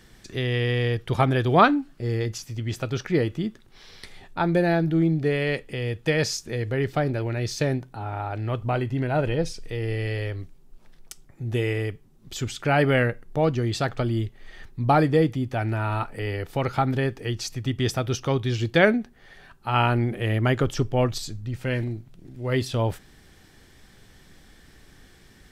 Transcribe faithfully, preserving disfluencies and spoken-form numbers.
uh, two hundred one uh, H T T P status created. And then I'm doing the uh, test uh, verifying that when I send a not valid email address, uh, the subscriber Pojo is actually validated and a, a four hundred H T T P status code is returned. And uh, my code supports different ways of